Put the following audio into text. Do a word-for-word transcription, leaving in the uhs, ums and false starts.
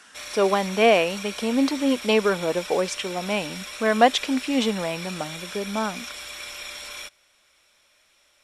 So one day they came into the neighborhood of Oyster-le-Main, where much confusion reigned among the good monks.